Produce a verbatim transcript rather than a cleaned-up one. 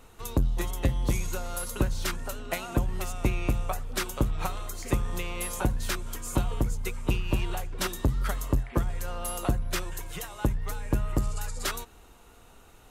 This that Jesus bless you. Ain't no mistake if I do. Huh? Sickness I chew. So sticky like glue. Crack brighter I do. Yeah, like brighter I do.